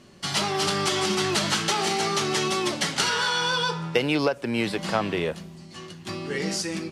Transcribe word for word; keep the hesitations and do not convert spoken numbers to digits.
Then you let the music come to you. Racing.